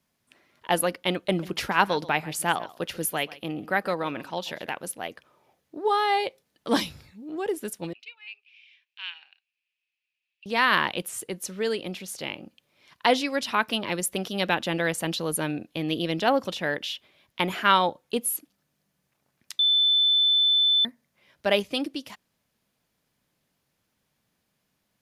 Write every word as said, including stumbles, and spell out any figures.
as like and, and, and traveled by herself, which was like in Greco-Roman culture, that was like, what? Like, what is this woman doing? Uh, yeah, it's it's really interesting. As you were talking, I was thinking about gender essentialism in the evangelical church and how it's, but I think because